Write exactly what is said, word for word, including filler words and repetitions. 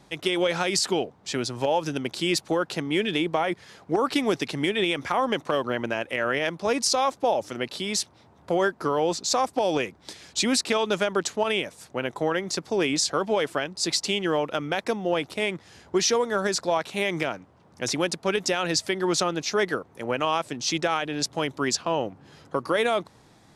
At Gateway High School, she was involved in the McKeesport community by working with the community empowerment program in that area and played softball for the McKeesport Girls Softball League. She was killed November twentieth when, according to police, her boyfriend, sixteen-year-old Emeka Moy King, was showing her his Glock handgun. As he went to put it down, his finger was on the trigger. It went off and she died in his Point Breeze home. Her great uncle